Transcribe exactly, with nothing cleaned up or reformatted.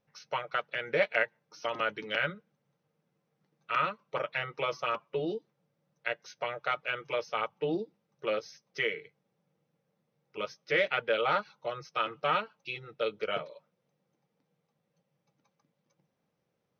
X pangkat N dx sama dengan A per N plus satu, X pangkat N plus satu, plus C. Plus C adalah konstanta integral.